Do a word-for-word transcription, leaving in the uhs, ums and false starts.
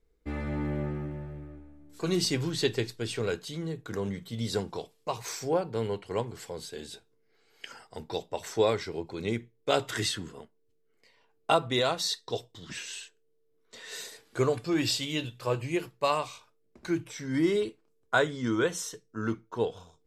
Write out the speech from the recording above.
Connaissez-vous cette expression latine que l'on utilise encore parfois dans notre langue française? Encore parfois, je reconnais, pas très souvent. Habeas corpus, que l'on peut essayer de traduire par « que tu es, A I E S, le corps ».